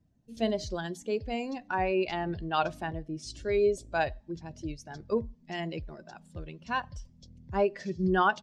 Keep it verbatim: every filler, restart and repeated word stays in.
Finished landscaping. I am not a fan of these trees, but we've had to use them. Oh, and ignore that floating cat. I could not